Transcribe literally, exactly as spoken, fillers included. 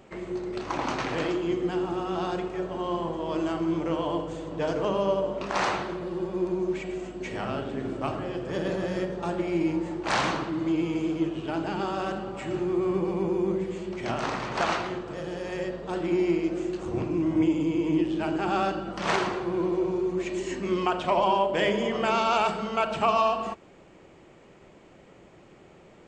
ای مرگ عالم را در آغوش که از فرق علی می زند جوش که از فرق علی خون می زند جوش متاب ای مه متاب